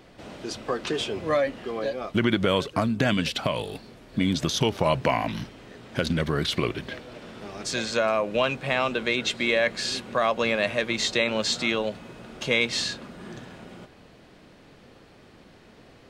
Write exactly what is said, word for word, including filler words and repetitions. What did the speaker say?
this partition right. going that up. Liberty Bell's undamaged hull means the SOFAR bomb has never exploded. This is uh, one pound of H B X, probably in a heavy stainless steel case.